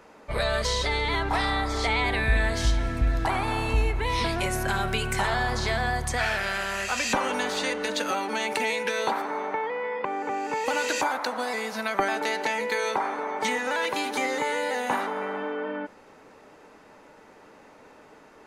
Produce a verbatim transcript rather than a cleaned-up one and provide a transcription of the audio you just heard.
Rush and rush, let it rush, baby. It's all because you're touch. I be doing that shit that your old man can't do. When I depart the ways and I ride that thing through. You like it, yeah.